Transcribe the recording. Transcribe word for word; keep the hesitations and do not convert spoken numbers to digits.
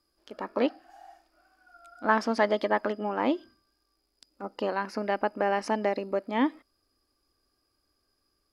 Kita klik. Langsung saja kita klik mulai. Oke, langsung dapat balasan dari botnya.